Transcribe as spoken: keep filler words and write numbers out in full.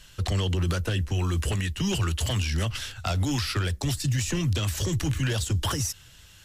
Dans l'ordre de bataille pour le premier tour, le trente juin, à gauche, la constitution d'un front populaire se précise.